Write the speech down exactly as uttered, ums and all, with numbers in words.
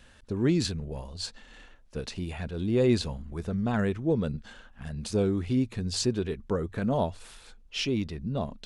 The reason was that he had a liaison with a married woman, and though he considered it broken off, she did not.